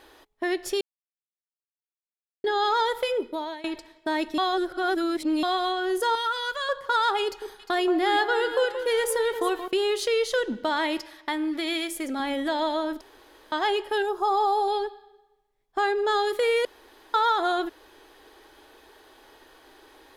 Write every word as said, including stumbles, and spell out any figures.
Her teeth nothing white, like all her nose of a kite. I never could kiss her for fear she should bite, and this is my love, like her whole. Her mouth is of